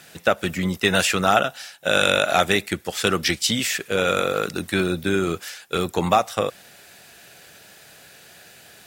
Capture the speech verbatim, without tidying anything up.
étape d'unité nationale, euh, avec pour seul objectif euh, de, de euh, combattre